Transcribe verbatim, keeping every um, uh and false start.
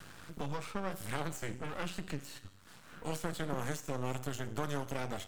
pohoršovať v rámci, ešte keď osvedčeného hesla Marto, že do neho trádaš